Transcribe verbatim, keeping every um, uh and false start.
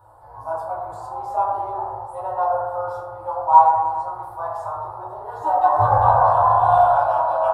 That's when you see something in another person you don't like because it reflects something within yourself.